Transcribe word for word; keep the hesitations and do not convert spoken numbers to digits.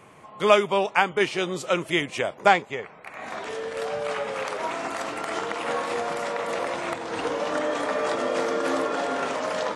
global ambitions and future. Thank you.